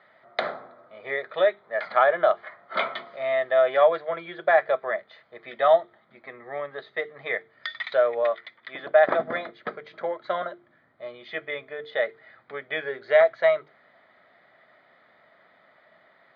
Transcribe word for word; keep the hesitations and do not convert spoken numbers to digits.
You hear it click? That's tight enough. And uh, you always want to use a backup wrench. If you don't, you can ruin this fitting here. So uh, use a backup wrench, put your Torx on it, and you should be in good shape. We'll do the exact same